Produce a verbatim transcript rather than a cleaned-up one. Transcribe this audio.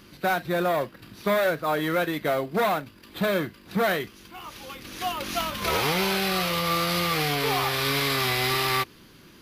Stand to your log. Sawyers, are you ready? Go. One, two, three. Start, boys. Go, go, go.